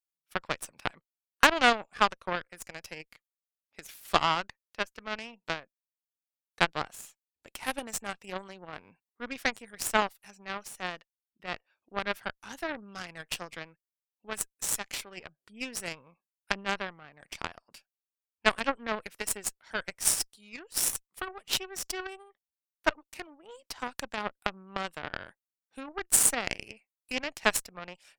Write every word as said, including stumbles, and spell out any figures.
for quite some time. I don't know how the court is going to take his frog testimony, but God bless. But Kevin is not the only one. Ruby Franke herself has now said that one of her other minor children was sexually abusing another minor child. Now, I don't know if this is her excuse for what she was doing, but can we talk about a mother who would say in a testimony